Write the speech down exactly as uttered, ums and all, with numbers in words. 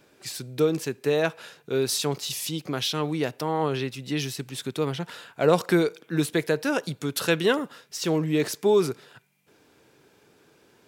se donne cet air euh, scientifique, machin, oui, attends, j'ai étudié, je sais plus que toi, machin. Alors que le spectateur, il peut très bien, si on lui expose